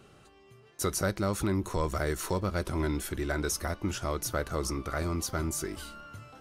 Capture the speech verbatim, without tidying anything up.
Zurzeit laufen in Chorwey Vorbereitungen für die Landesgartenschau zweitausenddreiundzwanzig.